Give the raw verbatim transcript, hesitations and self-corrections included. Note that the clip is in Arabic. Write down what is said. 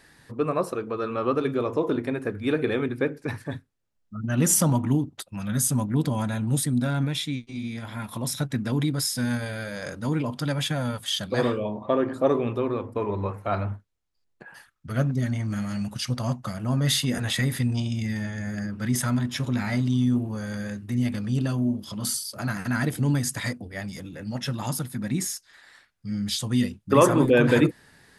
ربنا نصرك، بدل ما بدل الجلطات اللي كانت هتجيلك الايام اللي فاتت. انا لسه مجلوط، ما انا لسه مجلوط. وانا الموسم ده ماشي، ه- خلاص خدت الدوري، بس آه، دوري الابطال يا باشا في الشلاح. خرج خرج خرجوا من دوري الابطال والله فعلا. بجد يعني ما, ما ما كنتش متوقع اللي هو ماشي. انا شايف ان آه، باريس عملت شغل عالي والدنيا جميله وخلاص. انا انا عارف ان هم يستحقوا يعني ال- الماتش اللي حصل في باريس مش طبيعي. باريس برضه عملت ب- كل حاجه. باريس